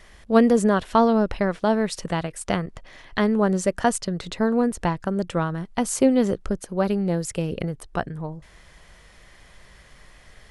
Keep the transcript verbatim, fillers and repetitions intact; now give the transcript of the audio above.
One does not follow a pair of lovers to that extent, and one is accustomed to turn one's back on the drama as soon as it puts a wedding nosegay in its buttonhole.